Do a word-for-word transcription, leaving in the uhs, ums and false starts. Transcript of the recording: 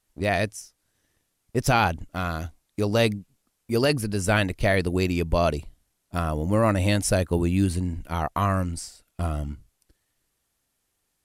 Yeah, it's it's hard. Uh, your leg, your legs are designed to carry the weight of your body. Uh, when we're on a hand cycle, we're using our arms. Um,